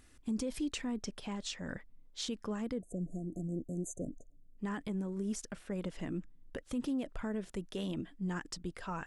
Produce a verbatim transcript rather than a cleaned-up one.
And if he tried to catch her, she glided from him in an instant, not in the least afraid of him, but thinking it part of the game not to be caught.